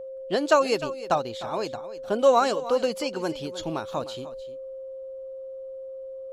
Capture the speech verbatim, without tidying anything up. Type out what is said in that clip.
人造月饼到底啥味道？很多网友都对这个问题充满好奇。